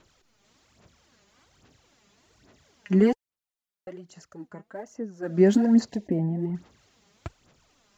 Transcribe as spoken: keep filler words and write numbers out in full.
Лестница в металлическом каркасе с забежными ступенями.